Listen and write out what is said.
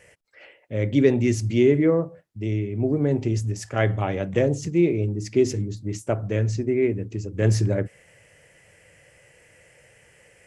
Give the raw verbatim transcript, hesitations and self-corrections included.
Uh, given this behavior, the movement is described by a density. In this case, I use the stop density, that is a density